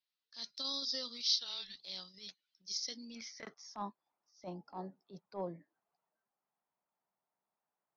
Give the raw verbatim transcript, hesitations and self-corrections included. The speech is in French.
quatorze rue Charles Hervé, dix-sept mille sept cent cinquante Étaules